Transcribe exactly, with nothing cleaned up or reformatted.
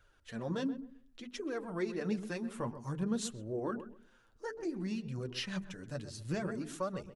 Gentlemen, did you ever read anything from Artemus Ward? Let me read you a chapter that is very funny.